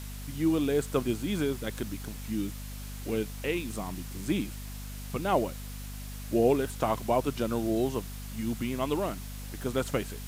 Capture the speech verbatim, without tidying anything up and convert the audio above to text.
you a list of diseases that could be confused with a zombie disease. But now what? Well, let's talk about the general rules of you being on the run. Because let's face it,